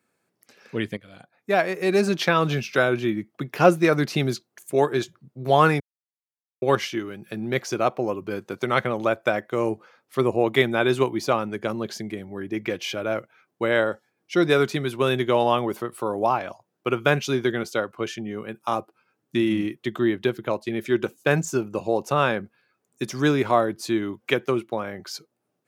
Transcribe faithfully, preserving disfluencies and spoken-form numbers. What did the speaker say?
What do you think of that? Yeah, it, it is a challenging strategy because the other team is for is wanting to force you and, and mix it up a little bit, that they're not going to let that go for the whole game. That is what we saw in the Gunnlaugsson game where he did get shut out, where sure, the other team is willing to go along with it for a while, but eventually they're going to start pushing you and up the degree of difficulty. And if you're defensive the whole time, it's really hard to get those blanks